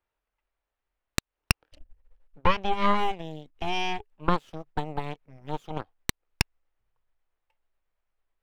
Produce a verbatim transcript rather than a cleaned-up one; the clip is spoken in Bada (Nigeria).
Badiali e masuk tanda nyosuno.